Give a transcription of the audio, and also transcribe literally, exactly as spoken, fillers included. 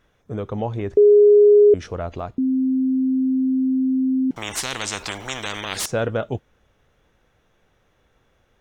Önök a Ma Hét műsorát látják. Mint szervezetünk minden más szerve